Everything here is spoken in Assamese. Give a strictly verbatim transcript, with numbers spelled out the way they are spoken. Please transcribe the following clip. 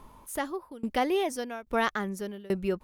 চাহু সোনকালেই এজনৰ পৰা আনজনলৈ বিয়পি